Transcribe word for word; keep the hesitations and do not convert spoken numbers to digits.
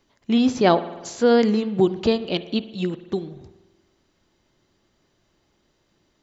Lee Seow Ser, Lim Boon Keng and Ip Yiu Tung.